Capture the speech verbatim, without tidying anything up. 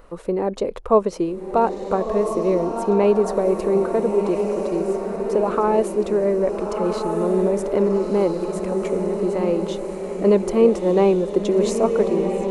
in abject poverty, but by perseverance he made his way through incredible difficulties to the highest literary reputation among the most eminent men of his country and of his age, and obtained the name of the Jewish Socrates.